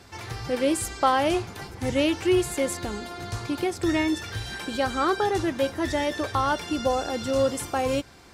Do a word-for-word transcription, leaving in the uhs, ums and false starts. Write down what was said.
Respiratory system. ठीक है students, यहाँ पर अगर देखा जाए तो आपकी जो रिस्पायरेटरी